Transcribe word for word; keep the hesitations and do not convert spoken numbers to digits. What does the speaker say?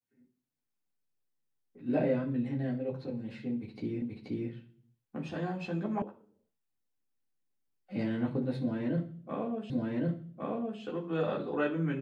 لا يا عم، اللي هنا يعملوا اكتر من عشرين بكتير بكتير. مش هي- مش هنجمع. يعني هناخد ناس معينة. اه ش- معينة. اه الشباب القريبين من